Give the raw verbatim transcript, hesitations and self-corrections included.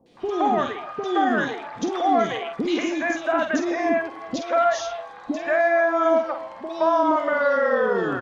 forty, thirty, twenty, keep inside the ten, touchdown, Bombers!